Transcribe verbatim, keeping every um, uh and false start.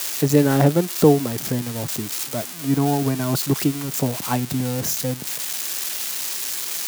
As in, I haven't told my friend about it, but you know, when I was looking for ideas, then